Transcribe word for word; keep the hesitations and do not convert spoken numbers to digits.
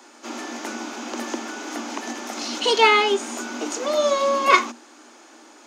Hey guys, it's me!